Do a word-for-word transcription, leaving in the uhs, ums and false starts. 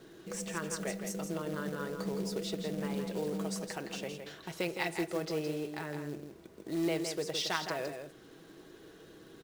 transcripts of nine nine nine calls which have been made all across the country. I think everybody um, lives with a shadow